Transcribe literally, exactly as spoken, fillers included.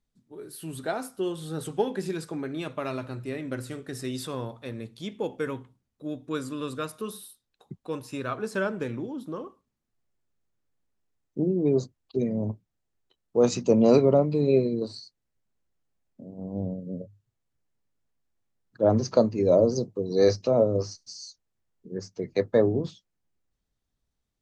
Pues, sus gastos, o sea, supongo que sí les convenía para la cantidad de inversión que se hizo en equipo, pero cu- pues los gastos considerables eran de luz, ¿no? Y este, pues si tenías grandes, mm, grandes cantidades de, pues, de estas este, G P Us,